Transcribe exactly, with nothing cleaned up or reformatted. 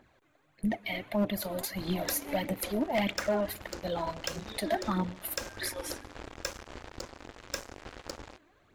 The airport is also used by the few aircraft belonging to the armed forces.